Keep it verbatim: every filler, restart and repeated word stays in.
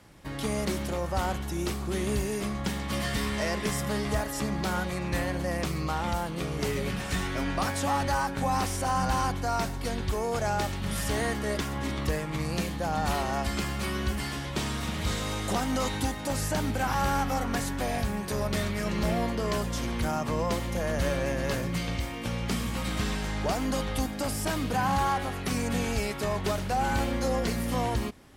Che ritrovarti qui e risvegliarsi mani nelle mani, è un bacio ad acqua salata che ancora più sete di te mi dà. Quando tutto sembrava ormai spento, nel mio mondo cercavo te. Quando tutto sembrava finito, guardando il fondo